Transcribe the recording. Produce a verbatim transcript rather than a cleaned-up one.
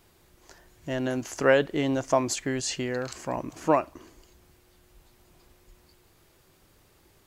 and then thread in the thumb screws here from the front.